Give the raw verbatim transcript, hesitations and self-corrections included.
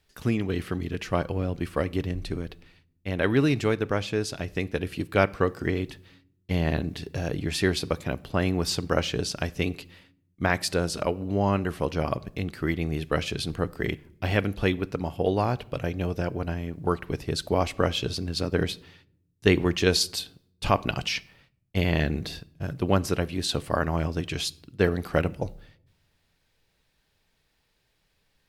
clean way for me to try oil before I get into it. And I really enjoyed the brushes. I think that if you've got Procreate and uh, you're serious about kind of playing with some brushes, I think Max does a wonderful job in creating these brushes in Procreate. I haven't played with them a whole lot, but I know that when I worked with his gouache brushes and his others, they were just top-notch. And uh, the ones that I've used so far in oil, they just, they're incredible.